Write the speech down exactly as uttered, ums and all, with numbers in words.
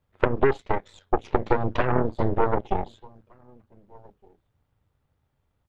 from districts which contain towns and villages.